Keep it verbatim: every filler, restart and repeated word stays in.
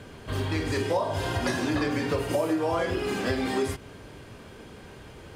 We take the pot with a little bit of olive oil and we